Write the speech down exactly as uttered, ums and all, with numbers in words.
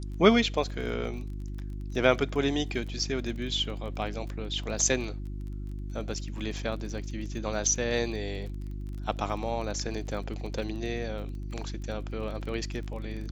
Oui, oui, je pense que euh, il y avait un peu de polémique, euh, tu sais, au début sur, euh, par exemple, euh, sur la Seine, euh, parce qu'ils voulaient faire des activités dans la Seine et apparemment la Seine était un peu contaminée, euh, donc c'était un peu un peu risqué pour les